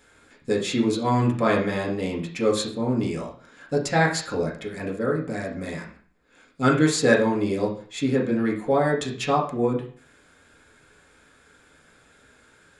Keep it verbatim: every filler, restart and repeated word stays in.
that she was owned by a man named Joseph O'Neill, a tax collector and a very bad man. Under said O'Neill, she had been required to chop wood,